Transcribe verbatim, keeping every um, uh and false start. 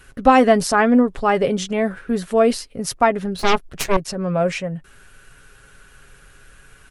Goodbye then, Simon, replied the engineer, whose voice, in spite of himself, betrayed some emotion.